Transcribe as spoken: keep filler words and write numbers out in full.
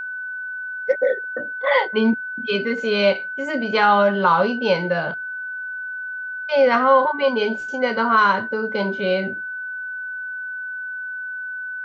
林俊杰这些就是比较老一点的。对，然后后面年轻的的话都感觉